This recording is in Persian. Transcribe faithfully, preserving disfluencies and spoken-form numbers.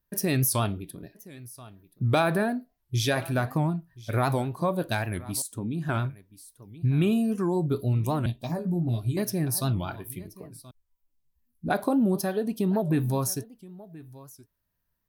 انسان میدونه. بعدن ژاک لاکان روانکاو قرن بیستمی هم میل رو به عنوان قلب و ماهیت انسان معرفی میکنه. لاکان معتقده که ما به واسطه